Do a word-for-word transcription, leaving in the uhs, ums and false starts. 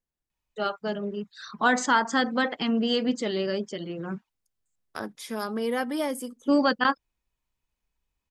Job करूंगी। और साथ साथ बट एमबीए भी चलेगा ही चलेगा। अच्छा, मेरा भी ऐसी। तू बता।